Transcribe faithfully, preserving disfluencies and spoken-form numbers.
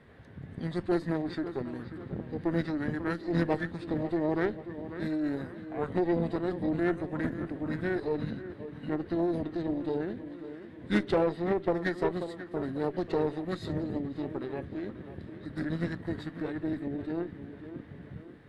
इनसे price negotiate कर लें, कपड़े जो देंगे प्राइस उन्हें। बाकी कुछ कबूतर और है, ये आठों कबूतर है, गोले टुकड़े के टुकड़े के और लड़ते हुए उड़ते कबूतर है। ये चार सौ में पर के हिसाब से पड़ेंगे आपको, चार सौ में सिंगल कबूतर पड़ेगा आपको। ये देखने से कितने अच्छे प्यारे प्यारे कबूतर